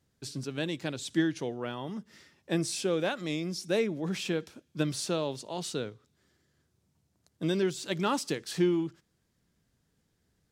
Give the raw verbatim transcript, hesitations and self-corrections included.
existence of any kind of spiritual realm. And so that means they worship themselves also. And then there's agnostics who